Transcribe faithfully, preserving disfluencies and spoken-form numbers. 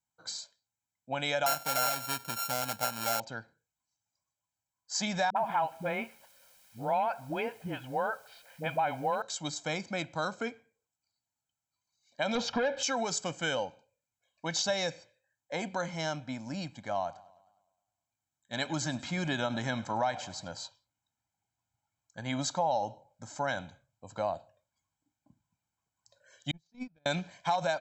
when he had authorized it to stand upon the altar. See thou how faith wrought with his works, and by works was faith made perfect? And the scripture was fulfilled, which saith, Abraham believed God, and it was imputed unto him for righteousness. And he was called the friend of God. You see then how that